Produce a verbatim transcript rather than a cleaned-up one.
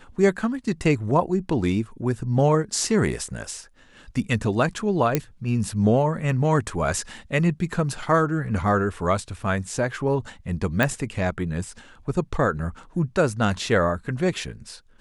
we are coming to take what we believe with more seriousness. The intellectual life means more and more to us, and it becomes harder and harder for us to find sexual and domestic happiness with a partner who does not share our convictions.